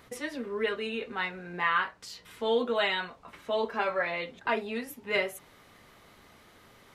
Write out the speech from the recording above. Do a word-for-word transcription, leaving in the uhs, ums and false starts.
This is really my matte, full glam, full coverage. I use this